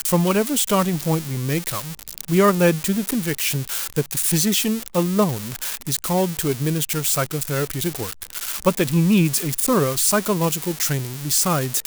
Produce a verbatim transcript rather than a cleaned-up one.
From whatever starting point we may come, we are led to the conviction that the physician alone is called to administer psychotherapeutic work, but that he needs a thorough psychological training besides